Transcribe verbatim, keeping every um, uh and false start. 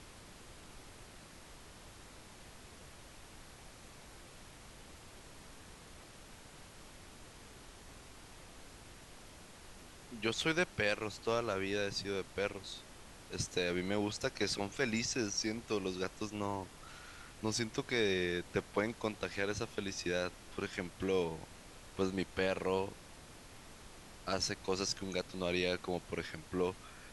Yo soy de perros, toda la vida he sido de perros. Este, a mí me gusta que son felices, siento, los gatos no, no siento que te pueden contagiar esa felicidad. Por ejemplo, pues mi perro hace cosas que un gato no haría, como por ejemplo